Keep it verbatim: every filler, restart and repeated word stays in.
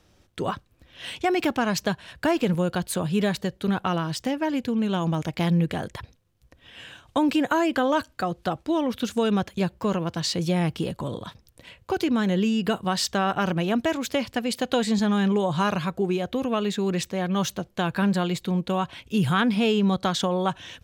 hidastettua. Ja mikä parasta, kaiken voi katsoa hidastettuna ala-asteen välitunnilla omalta kännykältä. Onkin aika lakkauttaa puolustusvoimat ja korvata se jääkiekolla. Kotimainen liiga vastaa armeijan perustehtävistä, toisin sanoen luo harhakuvia turvallisuudesta ja nostattaa kansallistuntoa ihan heimotasolla,